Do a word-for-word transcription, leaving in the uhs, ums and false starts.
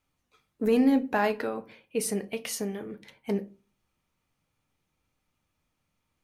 Winnebago is an exonym, and